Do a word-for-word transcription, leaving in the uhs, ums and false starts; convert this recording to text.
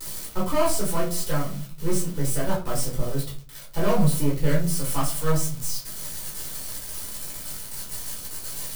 A cross of white stone, recently set up, I supposed, had almost the appearance of phosphorescence.